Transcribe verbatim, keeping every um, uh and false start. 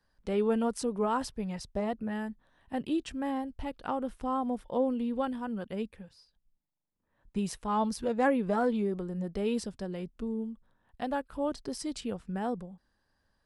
They were not so grasping as Batman, and each man pegged out a farm of only one hundred acres. These farms were very valuable in the days of the late boom, and are called the City of Melbourne.